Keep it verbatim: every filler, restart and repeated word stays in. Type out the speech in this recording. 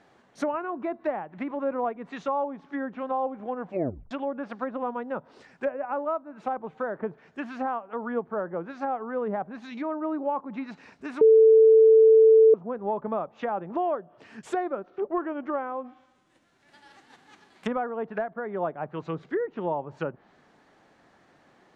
So I don't get that. The people that are like, it's just always spiritual and always wonderful. So Lord, this is praise the Lord, I might know. I love the disciples' prayer because this is how a real prayer goes. This is how it really happens. This is, you want to really walk with Jesus? This is what went and woke him up, shouting, Lord, save us. We're going to drown. Anybody relate to that prayer? You're like, I feel so spiritual all of a sudden.